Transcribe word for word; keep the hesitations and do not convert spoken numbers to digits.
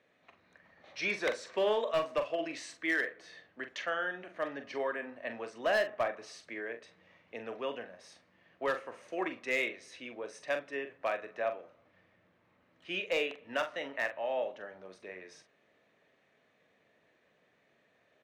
Jesus, full of the Holy Spirit, returned from the Jordan and was led by the Spirit in the wilderness, where for forty days he was tempted by the devil. He ate nothing at all during those days,